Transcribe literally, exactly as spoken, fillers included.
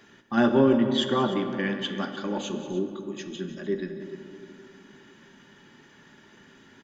I have already described the appearance of that colossal bulk which was embedded in it.